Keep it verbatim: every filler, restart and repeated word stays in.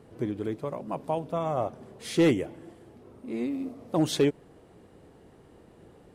Período eleitoral, uma pauta cheia. E não sei